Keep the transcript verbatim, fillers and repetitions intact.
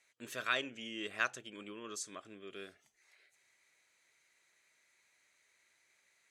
ein Verein wie Hertha gegen Union oder so machen würde.